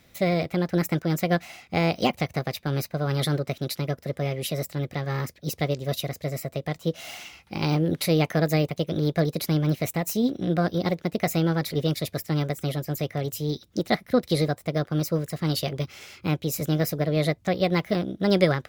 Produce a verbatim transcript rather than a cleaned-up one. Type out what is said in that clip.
tematu następującego. Jak traktować pomysł powołania rządu technicznego, który pojawił się ze strony Prawa i Sprawiedliwości oraz prezesa tej partii, czy jako rodzaj takiej politycznej manifestacji, bo i arytmetyka sejmowa, czyli większość po stronie obecnej rządzącej koalicji i trochę krótki żywot tego pomysłu, wycofanie się jakby PiS z niego sugeruje, że to jednak no nie była